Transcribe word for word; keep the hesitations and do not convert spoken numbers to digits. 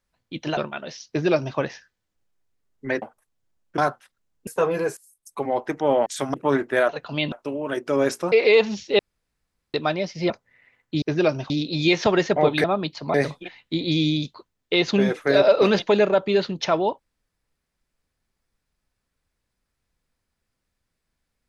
Y te la doy, hermano, es, es de las mejores. Me, Matt, esta también es como tipo, son tipo de literatura y todo esto. Es, es de manía, sí, sí, y es de las mejores. Y, y es sobre ese pueblo, okay. Se llama Mitsumato. Okay. Y, y es un, uh, un spoiler rápido, es un chavo